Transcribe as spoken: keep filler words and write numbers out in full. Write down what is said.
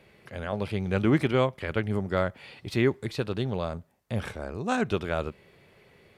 En de ander ging, dan doe ik het wel. Ik krijg het ook niet voor elkaar. Ik zei, joh, ik zet dat ding wel aan. En geluid dat eruit.